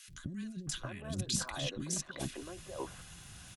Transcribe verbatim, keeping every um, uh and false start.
I'm rather tired I'm rather of tired of myself. discussing myself.